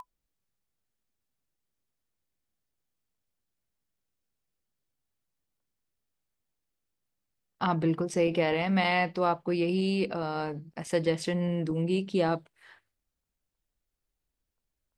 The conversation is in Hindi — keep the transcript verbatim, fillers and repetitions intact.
आप बिल्कुल सही कह रहे हैं। मैं तो आपको यही सजेशन दूंगी कि आप